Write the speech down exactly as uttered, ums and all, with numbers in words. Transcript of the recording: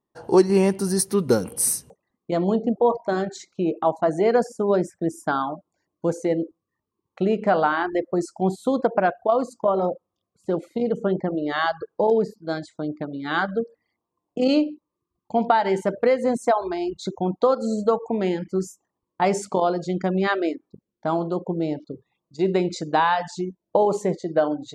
orienta os estudantes. E é muito importante que, ao fazer a sua inscrição, você clica lá, depois consulta para qual escola seu filho foi encaminhado ou o estudante foi encaminhado e compareça presencialmente com todos os documentos à escola de encaminhamento. Então, o documento de identidade ou certidão de